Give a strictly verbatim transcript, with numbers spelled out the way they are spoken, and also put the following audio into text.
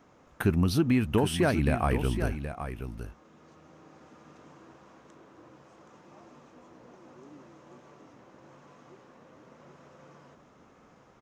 Kırmızı bir dosya Kırmızı ile bir ayrıldı. Dosya ile ayrıldı.